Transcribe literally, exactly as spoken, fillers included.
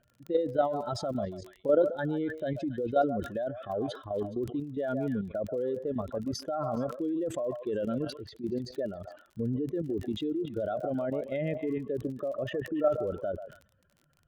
ते जावन आसा मागीर परत आनी एक तांची गजाल म्हटल्यार हावज हावज बोटींग जें आमी म्हणटा पळय तें म्हाका दिसता हांवें पयले फावट केरळानूच एक्सपिरियन्स केलां म्हणजे ते बोटीचेरूच घरा प्रमाणें एहें करून ते तुमकां अशे टुराक व्हरतात